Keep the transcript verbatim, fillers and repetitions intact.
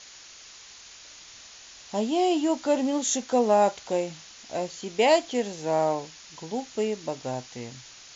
А я ее кормил шоколадкой, а себя терзал, глупые богатые.